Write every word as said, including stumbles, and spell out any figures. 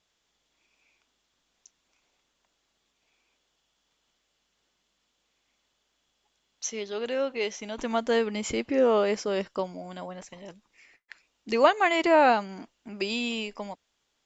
Sí, yo creo que si no te mata de principio, eso es como una buena señal. De igual manera, mm, vi como